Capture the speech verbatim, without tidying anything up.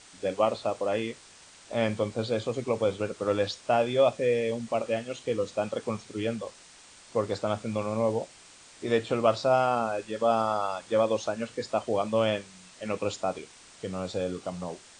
del Barça por ahí. Entonces eso sí que lo puedes ver, pero el estadio hace un par de años que lo están reconstruyendo porque están haciendo uno nuevo y de hecho el Barça lleva, lleva dos años que está jugando en, en otro estadio que no es el Camp Nou.